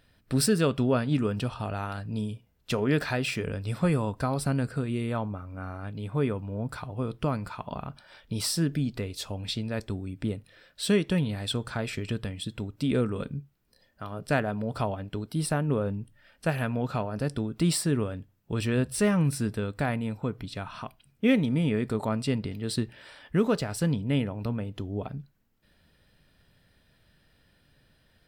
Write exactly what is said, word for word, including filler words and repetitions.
不是只有读完一轮就好啦，你九月开学了，你会有高三的课业要忙啊，你会有模考，会有段考啊，你势必得重新再读一遍，所以对你来说开学就等于是读第二轮，然后再来模考完读第三轮，再来模考完再读第四轮，我觉得这样子的概念会比较好。因为里面有一个关键点，就是如果假设你内容都没读完，